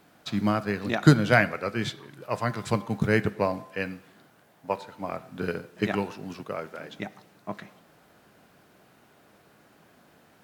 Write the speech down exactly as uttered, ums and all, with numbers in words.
maatregelen ja. kunnen zijn. Maar dat is afhankelijk van het concrete plan en wat zeg maar, de ecologische ja. onderzoeken uitwijzen. Ja, oké. Okay.